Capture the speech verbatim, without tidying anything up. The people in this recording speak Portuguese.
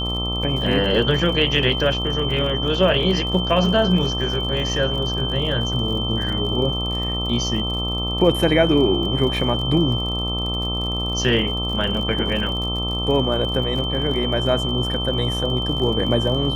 É, eu não joguei direito, eu acho que eu joguei umas duas horinhas e por causa das músicas, eu conheci as músicas bem antes do, do jogo. Isso. Pô, tu tá ligado um jogo chamado Doom? Sei, mas nunca joguei não. Pô, mano, eu também nunca joguei, mas as músicas também são muito boas, velho. Mas é um,